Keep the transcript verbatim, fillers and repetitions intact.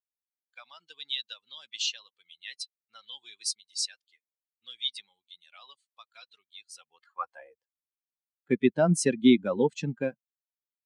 Командование давно обещало поменять на новые восьмидесятки, но, видимо, у генералов пока других забот хватает. Капитан Сергей Головченко,